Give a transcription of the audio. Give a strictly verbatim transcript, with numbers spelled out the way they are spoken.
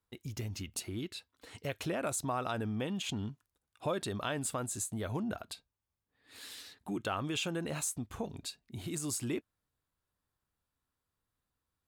Identität? Erklär das mal einem Menschen heute im einundzwanzigsten Jahrhundert. Gut, da haben wir schon den ersten Punkt. Jesus lebt